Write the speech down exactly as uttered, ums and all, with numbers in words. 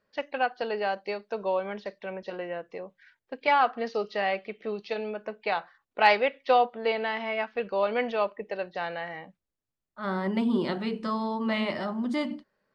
Sector आप चले जाते हो, अब तो गवर्नमेंट सेक्टर में चले जाते हो। तो क्या आपने सोचा है कि फ्यूचर में मतलब क्या प्राइवेट जॉब लेना है या फिर गवर्नमेंट जॉब की तरफ जाना है? आ, नहीं, अभी तो मैं अ, मुझे